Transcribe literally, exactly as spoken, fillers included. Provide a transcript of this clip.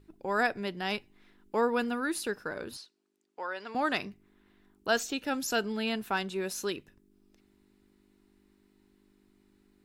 or at midnight, or when the rooster crows, or in the morning, lest he come suddenly and find you asleep.